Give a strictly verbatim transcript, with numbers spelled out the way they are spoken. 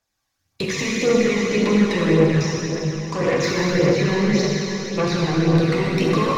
Existe un tipo de problemas: corrección de lesiones, razonamiento crítico